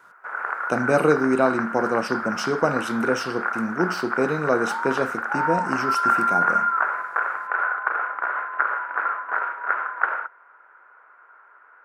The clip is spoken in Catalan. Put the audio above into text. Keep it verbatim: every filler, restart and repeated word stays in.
També es reduirà l'import de la subvenció quan els ingressos obtinguts superin la despesa efectiva i justificada.